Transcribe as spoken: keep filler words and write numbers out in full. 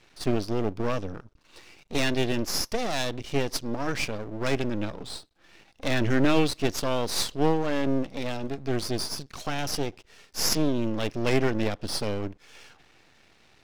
to his little brother. And it instead hits Marcia right in the nose. And her nose gets all swollen, and there's this classic scene, like later in the episode,